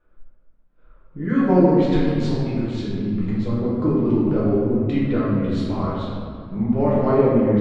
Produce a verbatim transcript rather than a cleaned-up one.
You've always taken some interest in me because I'm a good little devil who deep down you despise. But I am here